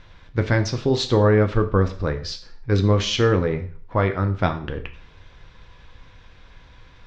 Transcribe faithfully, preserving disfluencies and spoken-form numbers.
The fanciful story of her birthplace is most surely quite unfounded.